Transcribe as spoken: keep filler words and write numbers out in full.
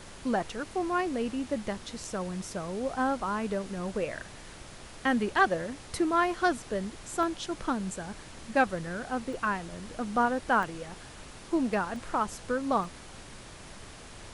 letter for my lady the Duchess so-and-so of I don't know where, and the other to my husband Sancho Panza, governor of the island of Barataria, whom God prosper long.